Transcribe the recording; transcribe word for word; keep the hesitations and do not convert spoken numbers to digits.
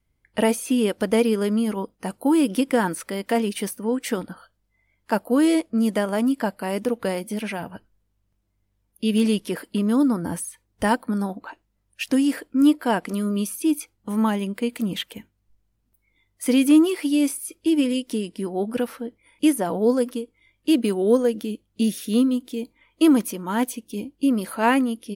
Россия подарила миру такое гигантское количество ученых, какое не дала никакая другая держава. И великих имен у нас так много, что их никак не уместить в маленькой книжке. Среди них есть и великие географы, и зоологи, и биологи, и химики, и математики, и механики,